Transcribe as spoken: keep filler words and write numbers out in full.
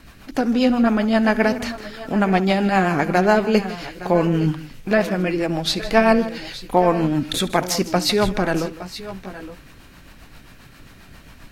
También una mañana grata, una mañana agradable con la efeméride musical, con su participación para los